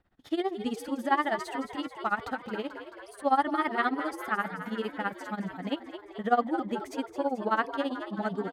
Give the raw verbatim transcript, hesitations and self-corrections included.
खेल डिसुजा र श्रुति पाठकले स्वरमा राम्रो साथ दिएका छन् भने रघु दीक्षितको वाक्यै मधुर